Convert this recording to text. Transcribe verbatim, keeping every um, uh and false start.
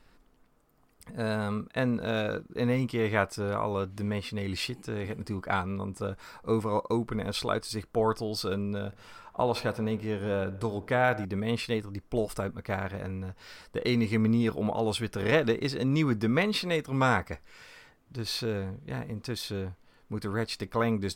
Um, en uh, in één keer gaat uh, alle dimensionele shit uh, gaat natuurlijk aan. Want uh, overal openen en sluiten zich portals. En uh, alles gaat in één keer uh, door elkaar. Die Dimensionator die ploft uit elkaar. En uh, de enige manier om alles weer te redden is een nieuwe Dimensionator maken. Dus uh, ja, intussen moeten Ratchet en Clank dus